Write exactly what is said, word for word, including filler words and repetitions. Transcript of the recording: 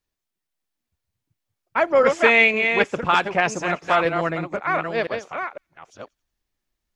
I wrote a thing with the podcast that went up Friday morning, but I don't know. It was fine.